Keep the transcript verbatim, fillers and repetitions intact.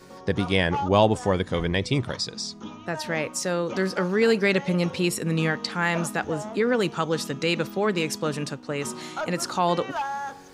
that began well before the COVID nineteen crisis. That's right. So there's a really great opinion piece in the New York Times that was eerily published the day before the explosion took place, and it's called